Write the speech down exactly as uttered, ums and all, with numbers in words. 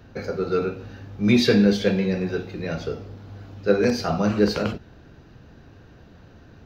एखादो जर मिसअंडरस्टँडिंग आनी जर कितें आसत जाल्यार तें सामंजसान